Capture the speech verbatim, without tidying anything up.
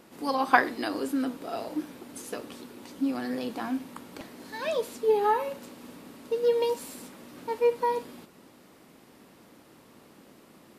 little hard nose and the bow. It's so cute. You want to lay down? Hi, sweetheart. Did you miss everybody?